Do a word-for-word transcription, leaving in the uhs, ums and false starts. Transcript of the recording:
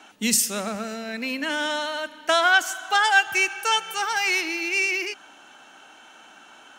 Isanina tas patitatai